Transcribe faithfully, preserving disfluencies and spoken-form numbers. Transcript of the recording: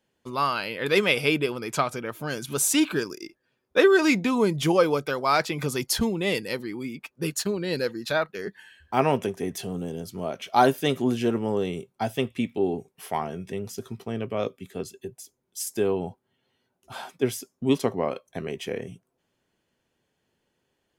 online, or they may hate it when they talk to their friends, but secretly they really do enjoy what they're watching because they tune in every week. They tune in every chapter. I don't think they tune in as much. I think legitimately, I think people find things to complain about because it's still, there's, we'll talk about M H A